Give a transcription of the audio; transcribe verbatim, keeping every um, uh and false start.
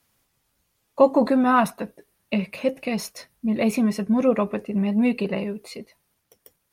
Kokku kümme aastat ehk hetkest, mil esimesed mururobotid meil müügile jõudsid.